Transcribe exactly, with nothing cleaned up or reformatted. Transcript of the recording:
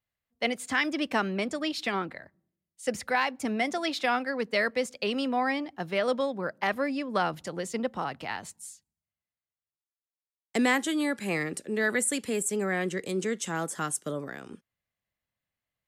Then it's time to become mentally stronger. Subscribe to Mentally Stronger with therapist Amy Morin, available wherever you love to listen to podcasts. Imagine you're a parent nervously pacing around your injured child's hospital room.